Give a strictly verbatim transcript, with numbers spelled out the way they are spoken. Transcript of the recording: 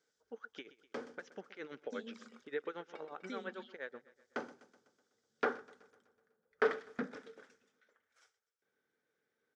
Por quê? Mas por que não pode? Sim. E depois vão falar, Sim. não, mas eu quero.